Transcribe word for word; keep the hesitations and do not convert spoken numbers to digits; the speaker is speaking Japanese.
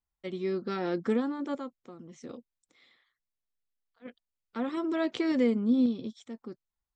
た理由がグラナダだったんですよ。アルアルハンブラ宮殿に行きたくっ